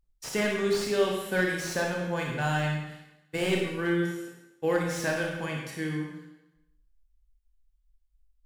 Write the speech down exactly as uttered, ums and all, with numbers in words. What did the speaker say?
Stan Musial, thirty-seven point nine. Babe Ruth, forty-seven point two.